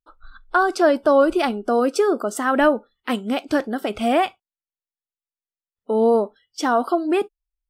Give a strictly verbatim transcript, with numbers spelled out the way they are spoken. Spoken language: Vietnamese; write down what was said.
Ơ trời tối thì ảnh tối chứ, có sao đâu, ảnh nghệ thuật nó phải thế. Ồ, cháu không biết,